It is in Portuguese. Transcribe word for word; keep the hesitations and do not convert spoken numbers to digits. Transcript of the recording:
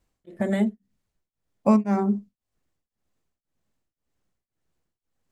né? Ou não?